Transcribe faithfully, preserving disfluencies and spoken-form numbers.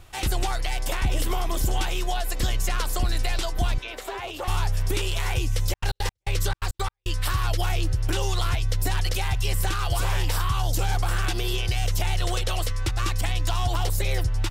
And work that case. His mama swore he was a good child. Soon as that little boy get paid. B A, Cadillac, drive straight, highway, blue light, tell the guy get sideways. Turn behind me in that caddy with those. I can't go. Whole city